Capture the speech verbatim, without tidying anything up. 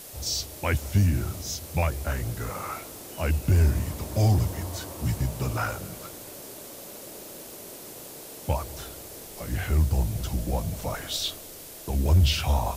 My fears, my anger. I buried all of it within the land. But I held on to one vice, the one shard